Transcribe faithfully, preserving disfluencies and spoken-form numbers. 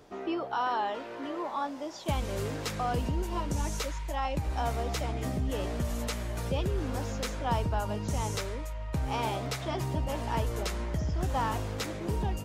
If you are new on this channel or you have not subscribed our channel yet, then you must subscribe our channel and press the bell icon so that you do not